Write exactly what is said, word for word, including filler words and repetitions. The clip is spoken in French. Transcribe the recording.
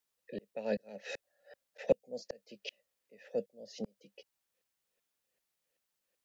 que les paragraphes frottement statique et frottement cinétique.